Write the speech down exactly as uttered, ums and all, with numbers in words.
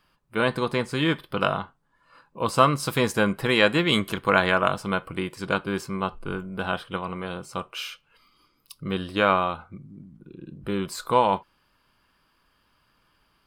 Vi har inte gått in så djupt på det. Och sen så finns det en tredje vinkel på det här hela som är politiskt. Och det är liksom att det här skulle vara någon mer sorts miljöbudskap.